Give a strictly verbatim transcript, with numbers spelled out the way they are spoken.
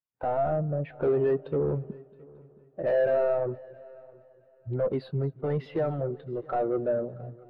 Tá, mas pelo jeito era. Não, isso não influencia muito no caso dela, né?